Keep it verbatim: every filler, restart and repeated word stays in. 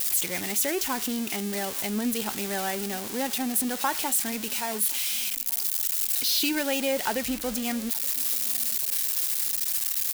Instagram, and I started talking, and real and Lindsay helped me realize, you know, we have to turn this into a podcast, Marie, because she related, other people D M'd